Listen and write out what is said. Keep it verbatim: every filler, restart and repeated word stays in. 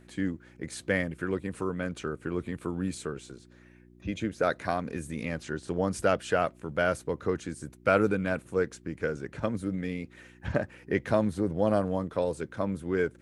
to expand, if you're looking for a mentor, if you're looking for resources, teach hoops dot com is the answer. It's the one-stop shop for basketball coaches. It's better than Netflix because it comes with me. It comes with one-on-one calls. It comes with